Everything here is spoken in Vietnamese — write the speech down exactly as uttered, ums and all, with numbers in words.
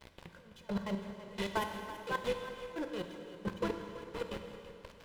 hai nghìn không trăm hai mươi hai